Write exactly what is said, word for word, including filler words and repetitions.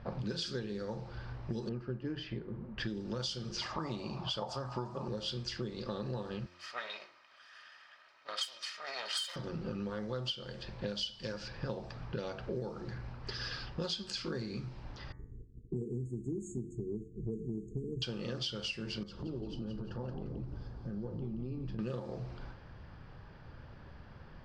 This video will introduce you to lesson three, self-improvement lesson three online. Free. Lesson three of seven on my website, s f help dot org. Lesson three will introduce you to what your parents and ancestors and schools never taught you and what you need to know